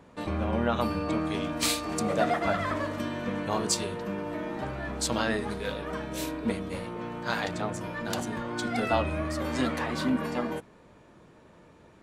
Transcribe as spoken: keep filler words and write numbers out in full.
然后让他们都可以这么大的快乐，然后而且双胞胎的那个妹妹，她还这样子拿着就得到礼物的时候，是很开心的这样子。